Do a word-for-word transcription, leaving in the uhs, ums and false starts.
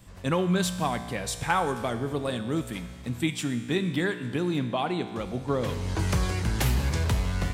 An Ole Miss podcast powered by Riverland Roofing and featuring Ben Garrett and Billy Embody of Rebel Grove.